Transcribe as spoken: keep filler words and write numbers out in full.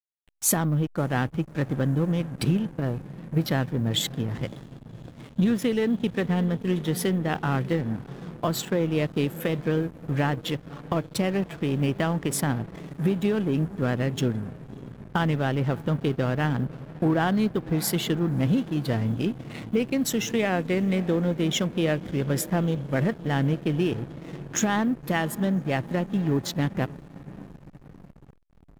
सामूहिक और आर्थिक प्रतिबंधों में ढील पर विचार विमर्श किया है। न्यूजीलैंड की प्रधानमंत्री जसिंदा आर्डर्न ऑस्ट्रेलिया के फेडरल, राज्य और टेरिटरी नेताओं के साथ वीडियो लिंक द्वारा जुड़ी। आने वाले हफ्तों के दौरान उड़ानें तो फिर से शुरू नहीं की जाएंगी, लेकिन सुश्री आर्डर्न ने दोनों देशों की अर्थव्यवस्था में बढ़त लाने के लिए ट्रांस-टास्मैन यात्रा की योजना का